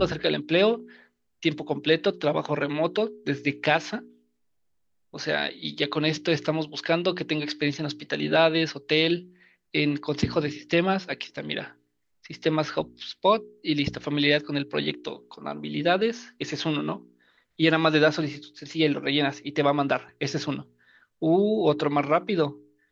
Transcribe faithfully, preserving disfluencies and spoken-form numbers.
acerca del empleo, tiempo completo, trabajo remoto desde casa. O sea, y ya con esto estamos buscando que tenga experiencia en hospitalidades, hotel, en consejo de sistemas. Aquí está, mira, sistemas HubSpot y listo, familiaridad con el proyecto con habilidades. Ese es uno, ¿no? Y nada más le das solicitud sencilla y lo rellenas y te va a mandar. Ese es uno. Uh, otro más rápido.